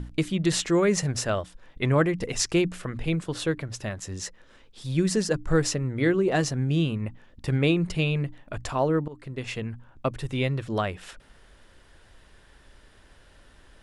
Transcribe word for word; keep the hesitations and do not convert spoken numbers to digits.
If he destroys himself in order to escape from painful circumstances, he uses a person merely as a mean to maintain a tolerable condition up to the end of life.